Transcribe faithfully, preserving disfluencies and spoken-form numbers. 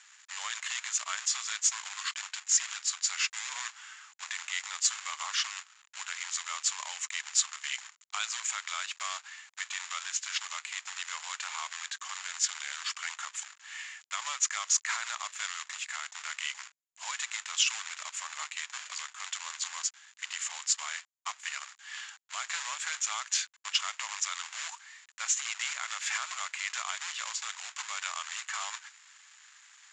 neuen Krieges einzusetzen, um bestimmte Ziele zu zerstören und den Gegner zu überraschen oder ihn sogar zum Aufgeben zu bewegen. Also vergleichbar mit den ballistischen Raketen, die wir heute haben, mit konventionellen Sprengköpfen. Damals gab es keine Abwehrmöglichkeiten dagegen. Heute geht das schon mit Abfangraketen, also könnte man sowas wie die V zwei abwehren. Michael Neufeld sagt und schreibt auch in seinem Buch, dass die Idee einer Fernrakete eigentlich aus einer Gruppe bei der Armee kam,